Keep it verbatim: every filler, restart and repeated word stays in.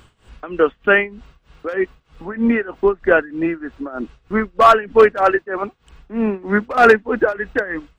I'm just saying, right? We need a Coast Guard in Nevis, man. We balling for it all the time, man. Mm, we balling for it all the time.